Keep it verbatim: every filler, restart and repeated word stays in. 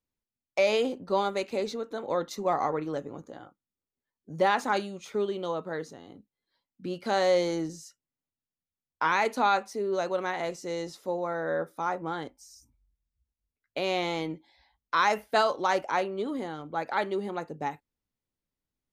A, go on vacation with them, or two, are already living with them. That's how you truly know a person. Because I talked to like one of my exes for five months and I felt like I knew him. Like I knew him like the back.